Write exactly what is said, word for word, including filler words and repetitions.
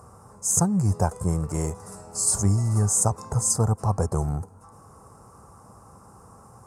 සංගීතඥයින්ගේ ස්වීය සප්තස්වර පබැදුම්